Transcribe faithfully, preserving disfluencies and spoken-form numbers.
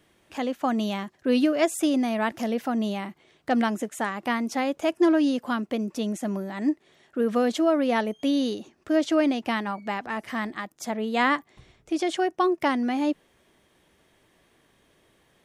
แคลิฟอร์เนียหรือ ยู เอส ซี ในรัฐแคลิฟอร์เนียกำลังศึกษาการใช้เทคโนโลยีความเป็นจริงเสมือนหรือ Virtual Reality เพื่อช่วยในการออกแบบอาคารอัจฉริยะที่จะช่วยป้องกันไม่ให้